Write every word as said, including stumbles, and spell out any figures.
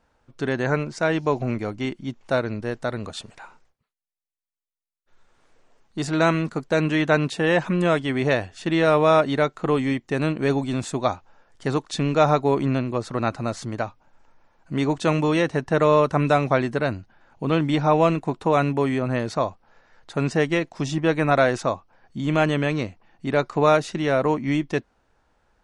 들에 대한 사이버 공격이 잇따른 데 따른 것입니다. 이슬람 극단주의 단체에 합류하기 위해 시리아와 이라크로 유입되는 외국인 수가 계속 증가하고 있는 것으로 나타났습니다. 미국 정부의 대테러 담당 관리들은 오늘 미 하원 국토안보위원회에서 전 세계 구십여 개 나라에서 이만여 명이 이라크와 시리아로 유입됐